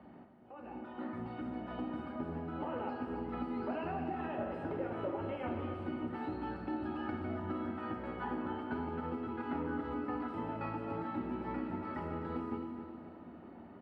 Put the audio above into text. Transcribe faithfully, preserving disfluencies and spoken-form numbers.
Hola. Hola. Buenas noches. Cierto, buen día.